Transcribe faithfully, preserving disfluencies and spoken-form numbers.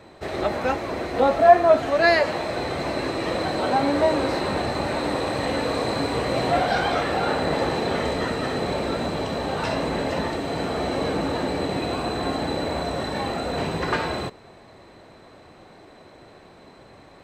Απ' το τρένο φορέ. Αναμεινμένος.